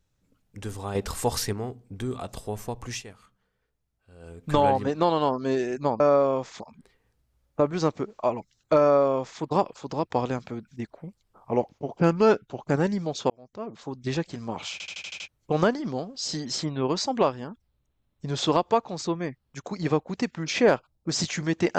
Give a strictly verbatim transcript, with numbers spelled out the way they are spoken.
devra être forcément deux à trois fois plus cher euh, que Non, l'aliment. mais non, non, non, mais non. Euh, enfin, t'abuses un peu. Alors, euh, faudra, faudra parler un peu des coûts. Alors, pour qu'un a- pour qu'un aliment soit rentable, faut déjà qu'il marche. Ton aliment, si, s'il ne ressemble à rien, il ne sera pas consommé. Du coup, il va coûter plus cher que si tu mettais